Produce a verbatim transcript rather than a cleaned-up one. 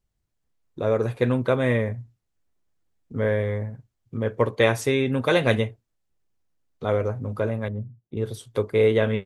La verdad es que nunca me, me, me porté así, nunca le engañé, la verdad, nunca le engañé. Y resultó que ella a mí